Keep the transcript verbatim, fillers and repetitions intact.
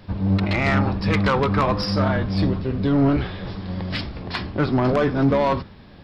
And we'll take a look outside, see what they're doing. There's my lightning dog.